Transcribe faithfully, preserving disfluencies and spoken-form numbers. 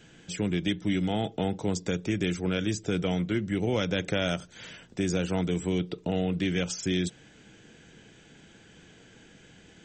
Des dépouillements ont constaté des journalistes dans deux bureaux à Dakar. Des agents de vote ont déversé